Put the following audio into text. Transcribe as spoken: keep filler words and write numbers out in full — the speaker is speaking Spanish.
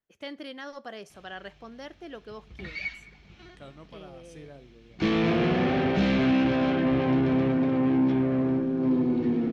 Está entrenado para eso, para responderte lo que vos quieras. Claro, no para eh... hacer algo, digamos.